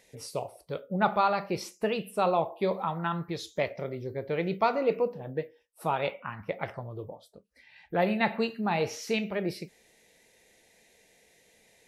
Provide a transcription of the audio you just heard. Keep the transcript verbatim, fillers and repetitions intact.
Il soft, una pala che strizza l'occhio a un ampio spettro di giocatori di padel e potrebbe fare anche al comodo vostro. La linea Quick Ma è sempre di sicurezza.